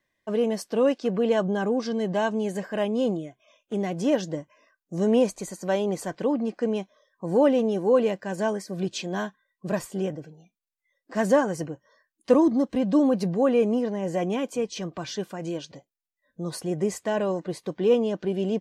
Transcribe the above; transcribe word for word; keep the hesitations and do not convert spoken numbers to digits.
Во время стройки были обнаружены давние захоронения, и Надежда вместе со своими сотрудниками волей-неволей оказалась вовлечена в расследование. Казалось бы, трудно придумать более мирное занятие, чем пошив одежды. Но следы старого преступления привели